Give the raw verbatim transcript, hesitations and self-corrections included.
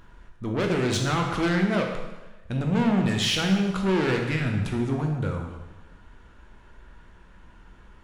The weather is now clearing up, and the moon is shining clear again through the window.